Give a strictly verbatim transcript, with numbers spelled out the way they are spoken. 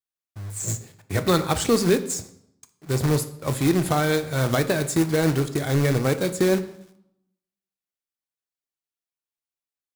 Ich habe noch einen Abschlusswitz. Das muss auf jeden Fall äh, weitererzählt werden. Dürft ihr einen gerne weitererzählen?